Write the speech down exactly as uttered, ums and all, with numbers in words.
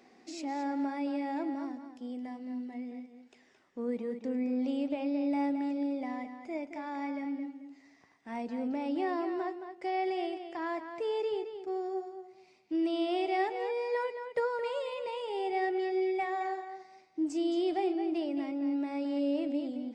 ക്ഷമയമാക്കി നമ്മൾ ഒരു തുള്ളി വെള്ളമില്ലാത്ത കാലം അരുമയ മക്കളെ കാത്തിരിപ്പൂ നേരമില്ലൊട്ടുമേ നേരമില്ല ജീവന്റെ നന്മയെ